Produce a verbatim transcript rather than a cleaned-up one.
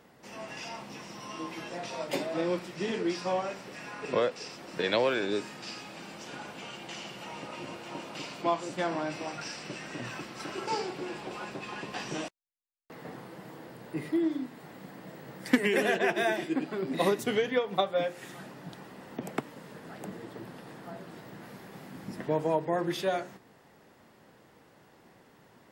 That what you did, retard? What? They know what it is. Come off the camera, Antoine. Oh, it's a video, my bad. It's above all barbershop.